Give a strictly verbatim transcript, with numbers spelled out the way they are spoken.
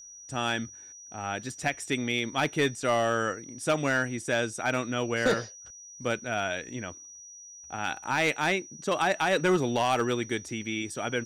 time, uh, just texting me. My kids are somewhere, he says. I don't know where, but uh, you know, uh, I I so I, I there was a lot of really good T V. So I've been